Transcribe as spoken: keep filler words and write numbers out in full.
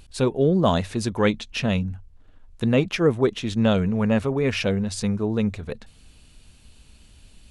So all life is a great chain, the nature of which is known whenever we are shown a single link of it.